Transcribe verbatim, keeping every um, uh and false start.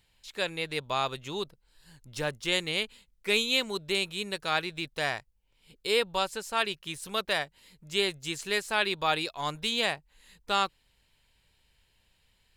करने दे बावजूद जज्जै ने केइयें मुद्दें गी नकारी दित्ता ऐ। एह् बस्स साढ़ी किस्मत ऐ जे जिसलै साढ़ी बारी औंदी ऐ तां